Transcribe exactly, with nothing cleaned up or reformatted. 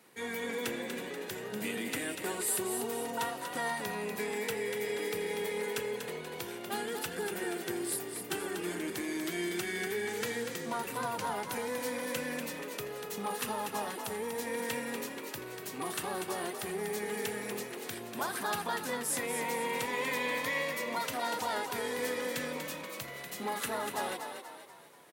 Birga bosib vaqtangni Artqirimiz o'lirdi Mahabatim, mahabatim, mahabatim Mahabatim sen, mahabatim, mahabat